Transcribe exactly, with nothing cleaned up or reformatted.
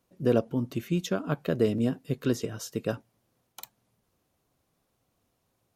della Pontificia Accademia Ecclesiastica.